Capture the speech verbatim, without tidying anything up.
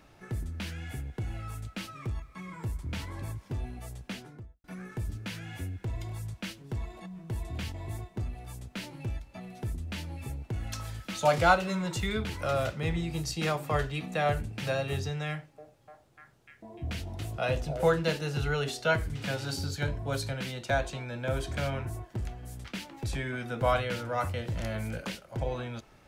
So I got it in the tube. Uh, maybe you can see how far deep down that is in there. Uh, it's important that this is really stuck because this is what's going to be attaching the nose cone to the body of the rocket and holding.